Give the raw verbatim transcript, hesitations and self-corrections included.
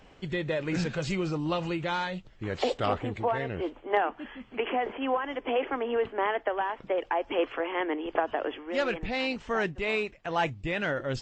He did that, Lisa, because he was a lovely guy. He had stocking containers. To, no, because he wanted to pay for me. He was mad at the last date I paid for him, and he thought that was really... Yeah, but paying for a date like dinner or